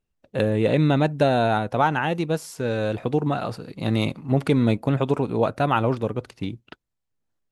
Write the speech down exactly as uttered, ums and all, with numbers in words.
آه، يا اما ماده تبعنا عادي، بس آه، الحضور ما يعني ممكن ما يكون الحضور وقتها ما عليهوش درجات كتير.